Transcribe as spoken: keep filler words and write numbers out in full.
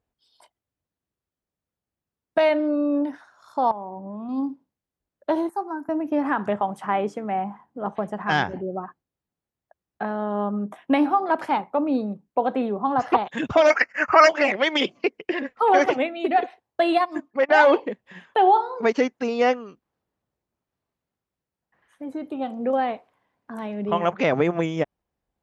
เป็นของ เอ๊ะ ก็มันก็เมื่อกี้ถามเป็นของใช้ใช่ไหม? เราควรจะถามออะไรา ดีวะ? เอ่อ ในห้องรับแขกก็มี ปกติอยู่ห้องรับแขก ห้องรับ ข ห้องรับแขกไม่มี ห้องรับแขกไม่มีด้วย เตียง ไม่ไเดฮ้้ ย แต่ว่าห้อง ไม่ใช่เตียง ไม่ใช่เตียงด้วย อะไรดีอห้องรับแขะ? กไม่มีอะ